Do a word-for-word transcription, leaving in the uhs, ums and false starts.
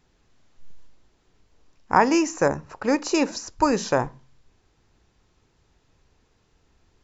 алиса включи вспыша